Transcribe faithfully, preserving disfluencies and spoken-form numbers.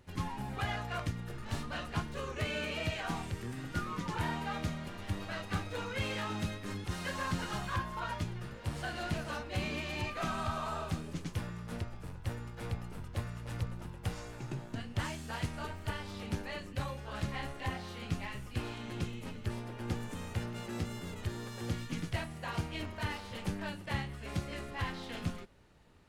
Welcome, welcome to Rio. Welcome, welcome to Rio. The tropical hotspot. Saludos amigos. The night lights are flashing. There's no one as dashing as he. He steps out in fashion, 'cause dancing's his passion.